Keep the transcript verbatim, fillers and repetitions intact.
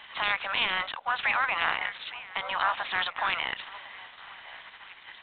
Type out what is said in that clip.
Entire command was reorganized and new officers appointed.